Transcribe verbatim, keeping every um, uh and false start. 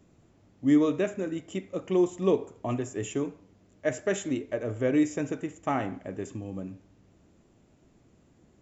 We will definitely keep a close look on this issue, especially at a very sensitive time at this moment.